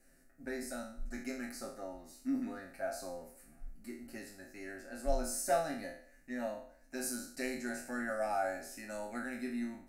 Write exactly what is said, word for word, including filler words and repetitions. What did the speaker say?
based on the gimmicks of those, mm-hmm. William Castle, getting kids into theaters, as well as selling it. You know, this is dangerous for your eyes. You know, we're going to give you